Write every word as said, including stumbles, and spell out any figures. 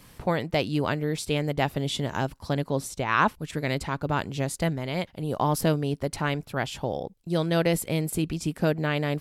important that you understand the definition of clinical staff, which we're going to talk about in just a minute, and you also meet the time threshold. You'll notice in C P T code nine nine